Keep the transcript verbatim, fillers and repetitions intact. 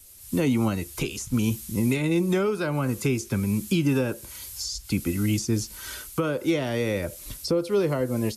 No, you want to taste me. And it knows I want to taste them and eat it up. Stupid Reese's. But yeah, yeah, yeah. So it's really hard when there's